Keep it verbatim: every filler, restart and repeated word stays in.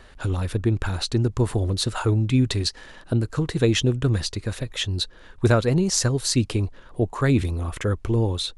Her life had been passed in the performance of home duties and the cultivation of domestic affections, without any self-seeking or craving after applause.